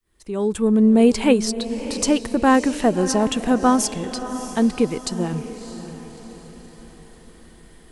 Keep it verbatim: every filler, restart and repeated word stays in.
The old woman made haste to take the bag of feathers out of her basket and give it to them.